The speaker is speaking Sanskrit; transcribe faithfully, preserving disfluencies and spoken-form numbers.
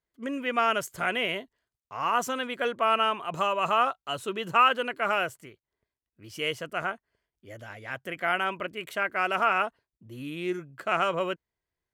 अस्मिन् विमानस्थाने आसनविकल्पानाम् अभावः असुविधाजनकः अस्ति, विशेषतः यदा यात्रिकाणां प्रतीक्षाकालः दीर्घः भवति।